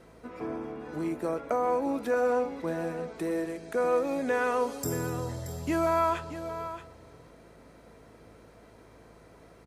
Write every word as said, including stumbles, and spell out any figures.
We got older, where did it go now? You are